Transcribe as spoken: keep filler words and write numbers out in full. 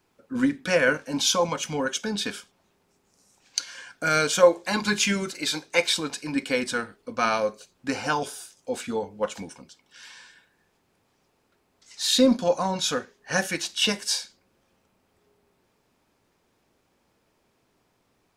repair and so much more expensive. Uh, so amplitude is an excellent indicator about the health of your watch movement. Simple answer, have it checked.